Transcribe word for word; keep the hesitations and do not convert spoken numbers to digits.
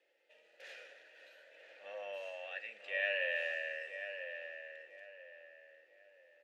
Oh, I didn't get it.